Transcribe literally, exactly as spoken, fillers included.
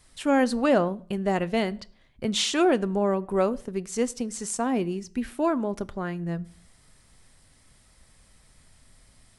Schwarz will, in that event, ensure the moral growth of existing societies before multiplying them.